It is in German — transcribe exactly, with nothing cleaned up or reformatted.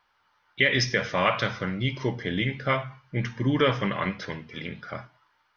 Er ist der Vater von Niko Pelinka und Bruder von Anton Pelinka.